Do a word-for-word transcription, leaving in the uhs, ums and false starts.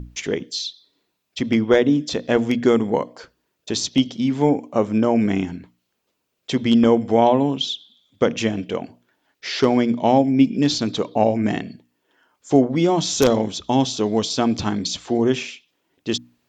straits, to be ready to every good work, to speak evil of no man, to be no brawlers, but gentle, showing all meekness unto all men. For we ourselves also were sometimes foolish,